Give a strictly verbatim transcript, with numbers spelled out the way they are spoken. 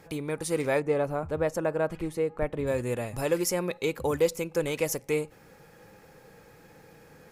Teammate उसे revive दे रहा था तब ऐसा लग रहा था कि उसे एक पेट रिवाइव दे रहा है। भाई लोग इसे हम एक ओल्डेस्ट थिंग तो नहीं कह सकते,